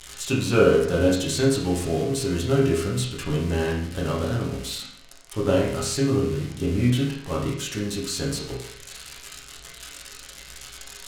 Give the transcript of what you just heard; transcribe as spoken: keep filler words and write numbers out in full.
It's observed that as to sensible forms there is no difference between man and other animals, for they are similarly immuted by the extrinsic sensible.